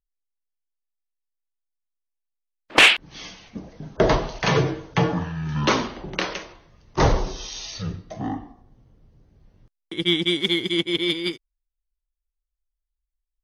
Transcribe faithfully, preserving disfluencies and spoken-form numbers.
Hehehehe